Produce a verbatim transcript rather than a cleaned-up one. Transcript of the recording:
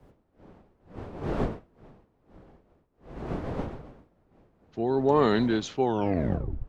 Forewarned is forearmed.